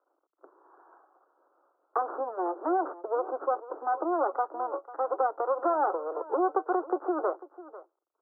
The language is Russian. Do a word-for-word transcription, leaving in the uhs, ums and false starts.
Афина, знаешь, я сейчас посмотрела, как мы когда-то разговаривали, и это просто чудо.